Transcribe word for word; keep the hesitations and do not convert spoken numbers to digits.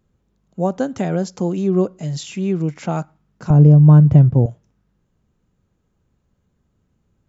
Watten Terrace Toh Yi Road and Sri Ruthra Kaliamman Temple